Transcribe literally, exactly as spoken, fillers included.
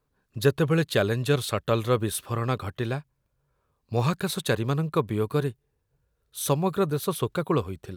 ଯେତେବେଳେ ଚ୍ୟାଲେଞ୍ଜର ସଟଲ୍‌ର ବିସ୍ଫୋରଣ ଘଟିଲା, ମହାକାଶଚାରୀମାନଙ୍କ ବିୟୋଗରେ ସମଗ୍ର ଦେଶ ଶୋକାକୁଳ ହୋଇଥିଲା।